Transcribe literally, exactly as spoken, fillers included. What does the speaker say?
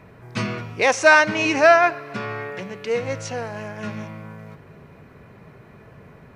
Yes, I need her in the daytime.